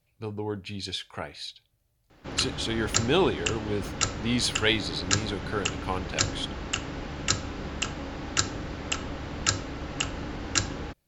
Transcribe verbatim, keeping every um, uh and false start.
the Lord Jesus Christ. So, so you're familiar with these phrases, and these occur in the context.